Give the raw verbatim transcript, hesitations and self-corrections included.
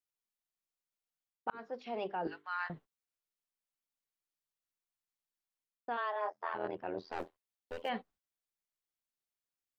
पांच सौ छह निकाल लो बाहर। सारा सारा निकालो सब। ठीक है।